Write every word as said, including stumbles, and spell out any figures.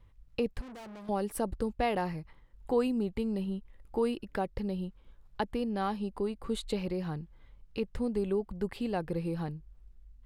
ਇੱਥੋਂ ਦਾ ਮਾਹੌਲ ਸਭ ਤੋਂ ਭੈੜਾ ਹੈ। ਕੋਈ ਮੀਟਿੰਗ ਨਹੀਂ, ਕੋਈ ਇਕੱਠ ਨਹੀਂ ਅਤੇ ਨਾ ਹੀ ਕੋਈ ਖੁਸ਼ ਚਿਹਰੇ ਹਨ। ਇੱਥੋਂ ਦੇ ਲੋਕ ਦੁਖੀ ਲੱਗ ਰਹੇ ਹਨ।